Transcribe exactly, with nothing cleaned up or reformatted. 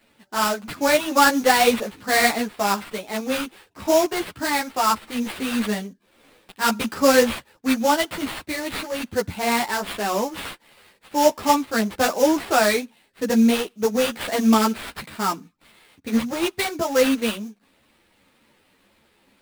uh, twenty-one days of prayer and fasting. And we call this prayer and fasting season uh, because we wanted to spiritually prepare ourselves for conference, but also for the, me- the weeks and months to come. Because we've been believing